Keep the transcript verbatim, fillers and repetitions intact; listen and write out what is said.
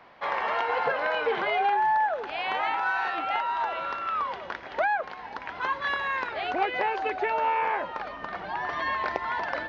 Cortez the killer!